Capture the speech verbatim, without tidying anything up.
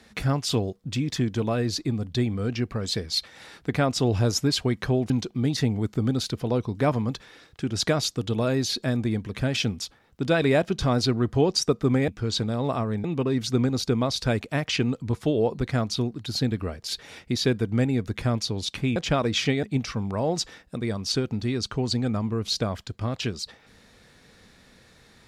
Council due to delays in the demerger process. The council has this week called a meeting with the Minister for Local Government to discuss the delays and the implications. The Daily Advertiser reports that the mayor personnel are in and believes the minister must take action before the council disintegrates. He said that many of the council's key Charlie Shear interim roles and the uncertainty is causing a number of staff departures.